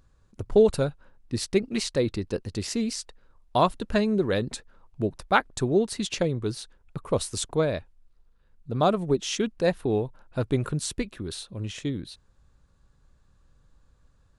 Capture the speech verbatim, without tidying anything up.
The porter distinctly stated that the deceased, after paying the rent, walked back towards his chambers across the square, the mud of which should therefore have been conspicuous on his shoes.